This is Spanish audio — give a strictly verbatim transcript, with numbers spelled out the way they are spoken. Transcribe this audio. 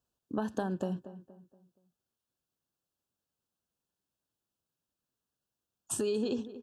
Bastante. Sí.